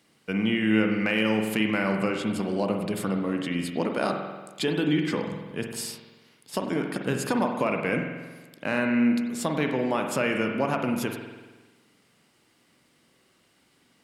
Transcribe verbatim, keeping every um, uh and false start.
The new uh, male, female versions of a lot of different emojis. What about gender neutral? It's something that has come up quite a bit, and some people might say that what happens if